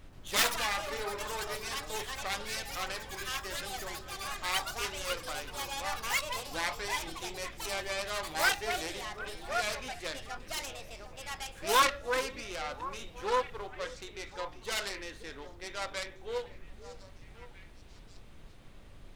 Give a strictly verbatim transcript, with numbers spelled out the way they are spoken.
जब रात्रि ऑर्डर हो जाएगी तो स्थानीय थाने पुलिस स्टेशन चौकी आपके नियर बाय होगा, यहाँ पे इंटीमेट किया जाएगा, वहाँ से वेरीफाई की जाएगी। और कोई भी आदमी जो प्रॉपर्टी पे कब्जा लेने से रोकेगा बैंक को,